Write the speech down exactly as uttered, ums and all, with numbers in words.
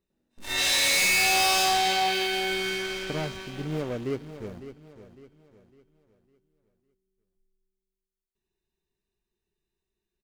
Страсть гнева лекция.